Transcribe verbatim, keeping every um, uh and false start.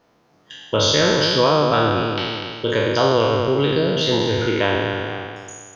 La seu es trobava a Bangui, la capital de la República Centreafricana.